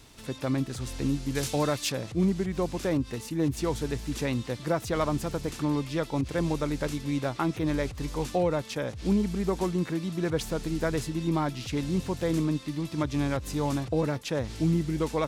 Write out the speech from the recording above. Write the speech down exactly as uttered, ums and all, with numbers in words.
perfettamente sostenibile? Ora c'è un ibrido potente, silenzioso ed efficiente grazie all'avanzata tecnologia con tre modalità di guida anche in elettrico. Ora c'è un ibrido con l'incredibile versatilità dei sedili magici e l'infotainment di ultima generazione. Ora c'è un ibrido con la